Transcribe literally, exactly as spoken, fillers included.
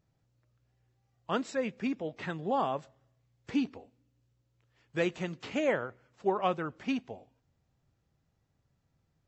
Unsaved people can love people. They can care for other people.